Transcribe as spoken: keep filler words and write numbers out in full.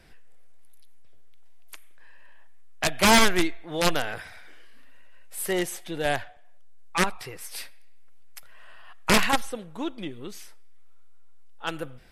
A gallery owner says to the artist, I have some good news and the